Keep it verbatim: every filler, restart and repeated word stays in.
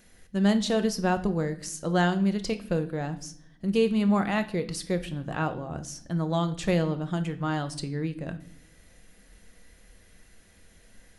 The men showed us about the works, allowing me to take photographs, and gave me a more accurate description of the outlaws and the long trail of a hundred miles to Eureka.